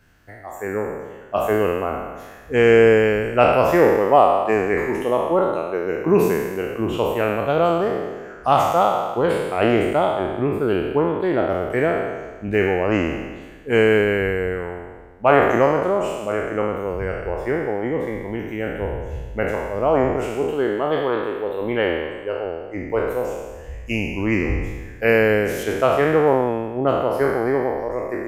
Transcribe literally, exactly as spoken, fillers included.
hace dos hermanos. Eh, la actuación pues, va desde justo la puerta, desde el cruce del Club Social Matagrande, hasta, pues, ahí está, el cruce del puente y la carretera de Bobadilla. Eh, varios kilómetros, varios kilómetros de actuación, como digo, cinco mil quinientos metros cuadrados y un presupuesto de más de cuarenta y cuatro mil euros, ya con impuestos incluidos. Eh, se está haciendo con una actuación, como digo, con